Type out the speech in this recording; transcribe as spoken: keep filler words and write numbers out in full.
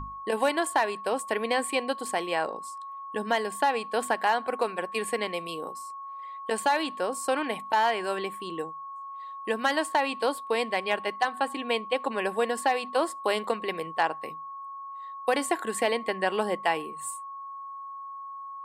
Los buenos hábitos terminan siendo tus aliados. Los malos hábitos acaban por convertirse en enemigos. Los hábitos son una espada de doble filo. Los malos hábitos pueden dañarte tan fácilmente como los buenos hábitos pueden complementarte. Por eso es crucial entender los detalles.